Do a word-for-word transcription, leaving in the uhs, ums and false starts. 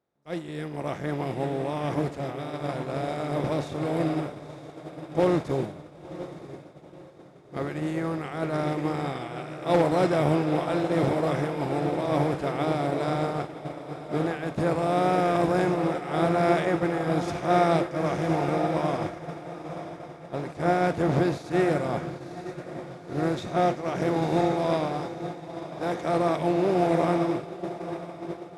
قيم رحمه الله تعالى: فصل. قلت: مبني على ما أورده المؤلف رحمه الله تعالى من اعتراض على ابن إسحاق رحمه الله الكاتب في السيرة. ابن إسحاق رحمه الله ذكر أمورا